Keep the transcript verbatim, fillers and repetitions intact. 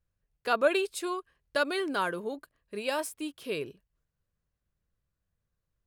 کبڈی چھُ تمل ناڈوُک رِیاستی کھیل۔